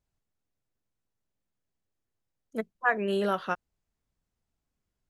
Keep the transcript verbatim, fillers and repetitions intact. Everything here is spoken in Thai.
ในภาคนี้เหรอคะ